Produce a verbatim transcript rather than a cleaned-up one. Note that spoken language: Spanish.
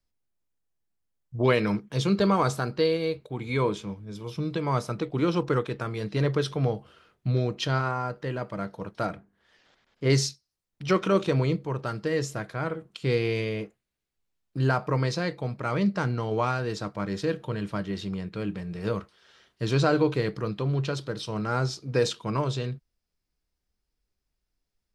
Bueno, es un tema bastante curioso, eso es un tema bastante curioso, pero que también tiene pues como mucha tela para cortar. Es, yo creo que muy importante destacar que la promesa de compraventa no va a desaparecer con el fallecimiento del vendedor. Eso es algo que de pronto muchas personas desconocen.